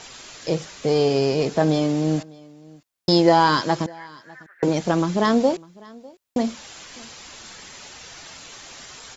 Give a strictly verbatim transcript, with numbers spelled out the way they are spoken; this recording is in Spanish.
Este, también la, la canción más grande.